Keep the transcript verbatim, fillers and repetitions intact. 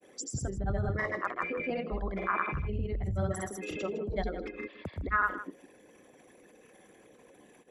to develop an applicated goal and applicated as well as a social fidelity. Now,